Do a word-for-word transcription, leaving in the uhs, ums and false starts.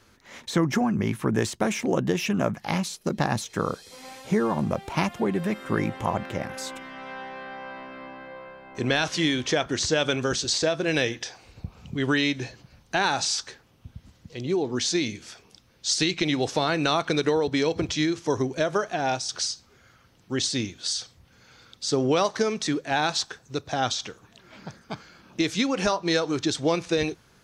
So join me for this special edition of Ask the Pastor here on the Pathway to Victory podcast. In Matthew chapter seven, verses seven and eight, we read, "Ask, and you will receive. Seek, and you will find. Knock, and the door will be open to you. For whoever asks, receives." So welcome to Ask the Pastor. If you would help me out with just one thing,